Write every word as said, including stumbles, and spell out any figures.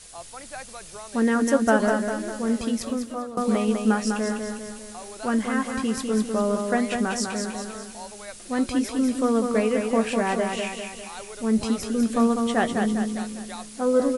One ounce of butter, one teaspoonful of made mustard, one half teaspoonful of French mustard, one teaspoonful of grated horseradish, one teaspoonful of chutney, a little